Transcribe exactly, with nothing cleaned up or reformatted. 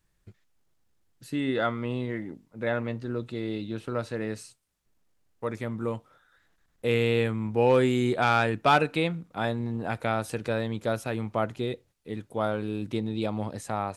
Sí, a mí realmente lo que yo suelo hacer es, por ejemplo, eh, voy al parque, en- acá cerca de mi casa hay un parque, el cual tiene, digamos, esas